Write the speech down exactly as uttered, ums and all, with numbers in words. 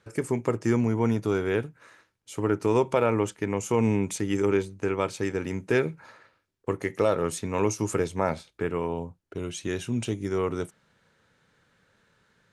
Es que fue un partido muy bonito de ver, sobre todo para los que no son seguidores del Barça y del Inter, porque claro, si no lo sufres más, pero, pero si es un seguidor de